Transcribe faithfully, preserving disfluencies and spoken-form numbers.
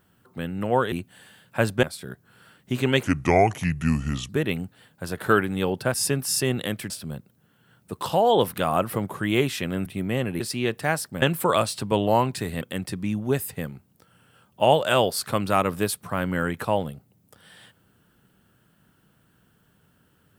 nor a has been master. He can make a donkey do his bidding, as occurred in the Old Testament, since sin entered the Testament. The call of God from creation and humanity is he a taskmaster, and for us to belong to him and to be with him. All else comes out of this primary calling.